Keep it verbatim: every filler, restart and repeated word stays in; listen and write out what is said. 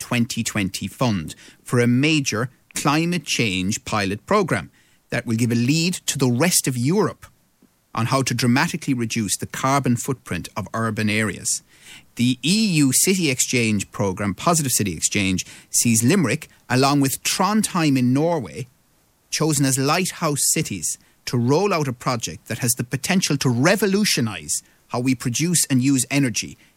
twenty twenty fund for a major climate change pilot programme that will give a lead to the rest of Europe on how to dramatically reduce the carbon footprint of urban areas. The E U City Exchange programme, Positive City Exchange, sees Limerick, along with Trondheim in Norway, chosen as lighthouse cities to roll out a project that has the potential to revolutionise how we produce and use energy